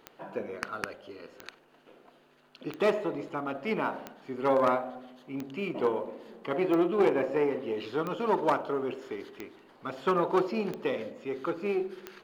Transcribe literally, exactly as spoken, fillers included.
alla Chiesa. Il testo di stamattina si trova in Tito, capitolo due, da sei a dieci. Sono solo quattro versetti, ma sono così intensi e così